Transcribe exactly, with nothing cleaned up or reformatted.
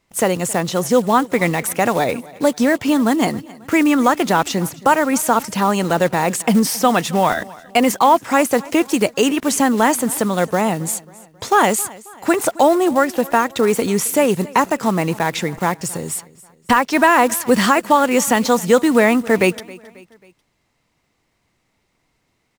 Setting essentials you'll want for your next getaway, like European linen, premium luggage options, buttery soft Italian leather bags, and so much more. And is all priced at fifty to eighty percent less than similar brands. Plus, Quince only works with factories that use safe and ethical manufacturing practices. Pack your bags with high-quality essentials you'll be wearing for vacation.